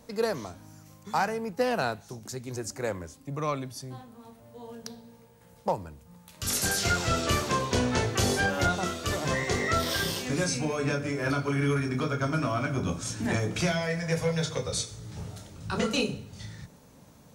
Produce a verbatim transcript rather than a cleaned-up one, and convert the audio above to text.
την κρέμα. Άρα η μητέρα του ξεκίνησε τις κρέμες. Την πρόληψη. Επόμενο. Να σου πω γιατί, ένα πολύ γρήγορο για την κότα καμένο, ανέκδοτο. Ναι. Ε, ποια είναι η διαφορά μιας κότας? Από τι?